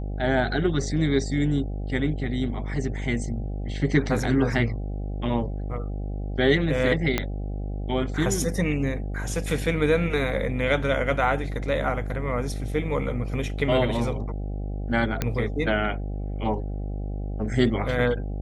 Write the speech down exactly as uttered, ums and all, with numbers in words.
آه قال له بسيوني بسيوني، كريم كريم او حازم حازم، مش فاكر كان حازم قال له حازم. حاجه. اه. آه. فهي من آه، ساعتها هو الفيلم. حسيت ان حسيت في الفيلم ده ان ان غادة غادة عادل كانت لايقه على كريم عبد العزيز في الفيلم، ولا ما كانوش الكيميا ما اه كانتش ظابطه؟ اه لا لا كانوا كانت كويسين. اه آه، كان حلو على فكره. آه،